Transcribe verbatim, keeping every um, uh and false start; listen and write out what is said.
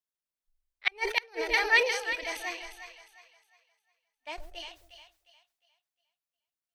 あなたの仲間にしてください。だって